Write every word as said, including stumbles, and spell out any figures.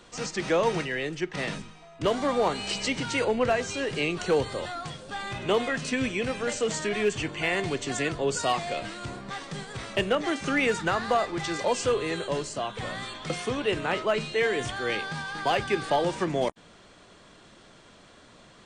Places to go when you're in Japan. Number one, Kichi-Kichi Omurice in Kyoto. Number two, Universal Studios Japan, which is in Osaka. And number three is Namba, which is also in Osaka. The food and nightlife there is great. Like and follow for more.